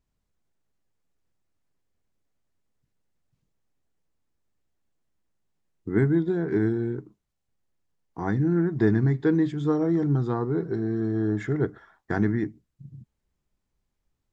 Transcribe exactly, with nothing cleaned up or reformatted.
Ve bir de aynen öyle. Denemekten hiçbir zarar gelmez abi. Ee, şöyle yani bir